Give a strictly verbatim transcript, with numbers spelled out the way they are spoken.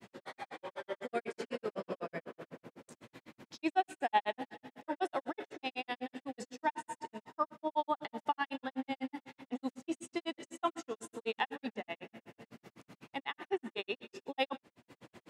Glory to you, O Lord. Jesus said, there was a rich man who was dressed in purple and fine linen, and who feasted sumptuously every day. And at his gate lay a